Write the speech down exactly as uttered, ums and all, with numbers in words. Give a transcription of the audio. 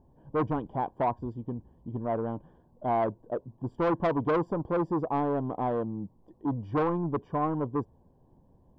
They're giant cat foxes you can you can ride around. Uh, the story probably goes some places. I am I am enjoying the charm of this